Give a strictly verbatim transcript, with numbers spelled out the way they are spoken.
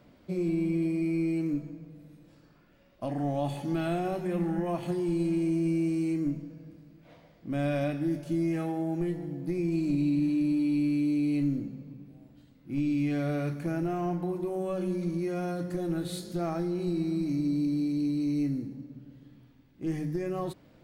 الرحمن الرحيم مالك يوم الدين إياك نعبد وإياك نستعين اهدنا